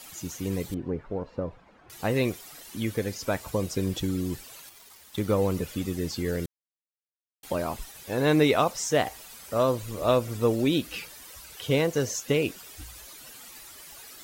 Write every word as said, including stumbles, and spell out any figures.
S E C and they beat Wake Forest. So I think you could expect Clemson to to go undefeated this year and playoff. And then the upset of of the week, Kansas State